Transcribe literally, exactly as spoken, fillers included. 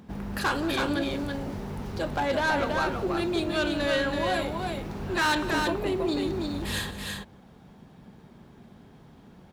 ครั้งนี้มันจะไปได้หรอวะไม่มีเงินเลยเว้ยงานการไม่มี